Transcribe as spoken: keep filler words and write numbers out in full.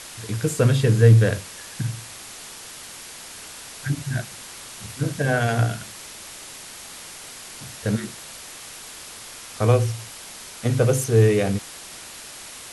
القصة ماشية ازاي بقى؟ انت انت تمام. خلاص. انت بس يعني